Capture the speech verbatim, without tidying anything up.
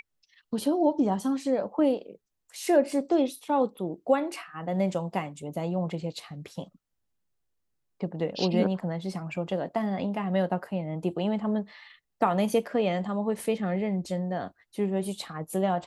我觉得我比较像是会设置对照组观察的那种感觉在用这些产品，对不对？我觉得你可能是想说这个，但应该还没有到科研的地步，因为他们搞那些科研他们会非常认真的，就是说去查资料